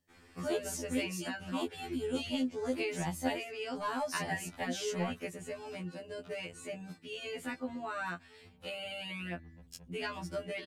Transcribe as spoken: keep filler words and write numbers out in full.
Clicks presentando y que es previo a la dictadura y que es ese momento en donde se empieza como a, eh, digamos, donde